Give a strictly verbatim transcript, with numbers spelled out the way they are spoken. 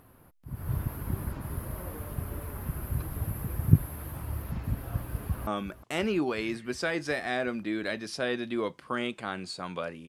Um, anyways, besides that Adam dude, I decided to do a prank on somebody.